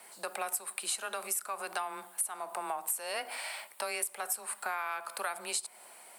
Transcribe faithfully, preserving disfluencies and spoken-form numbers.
do placówki Środowiskowy Dom Samopomocy. To jest placówka, która w mieście